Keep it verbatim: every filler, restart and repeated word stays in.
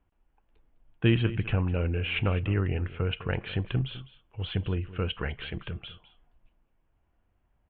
These have become known as Schneiderian first-rank symptoms, or simply first-rank symptoms.